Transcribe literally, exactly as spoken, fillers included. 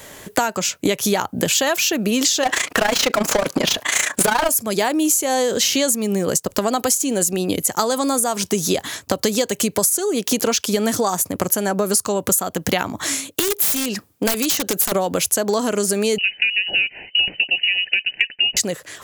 Також, як я, дешевше, більше, краще, комфортніше. Зараз моя місія ще змінилась, тобто вона постійно змінюється, але вона завжди є. Тобто є такий посил, який трошки є негласний, про це не обов'язково писати прямо. І ціль. Навіщо ти це робиш? Це блогер розуміє